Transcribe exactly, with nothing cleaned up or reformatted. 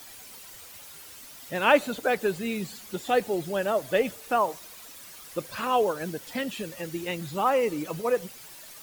And I suspect as these disciples went out, they felt the power and the tension and the anxiety of what it